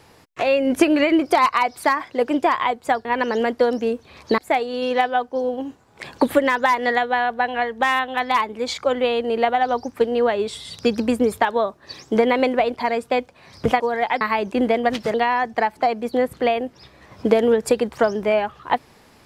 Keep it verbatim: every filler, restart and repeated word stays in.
Eh singile ni cha apsa loko ni cha apsa ku nga na mani matombi na sayi lava ku ku pfuna vana lava va nga va nga le handle xikolweni lava lava ku pfuniwa hi ti-business ta vona then na many va interested ku ri a hiding then va nga drafta a business plan then we'll take it from there.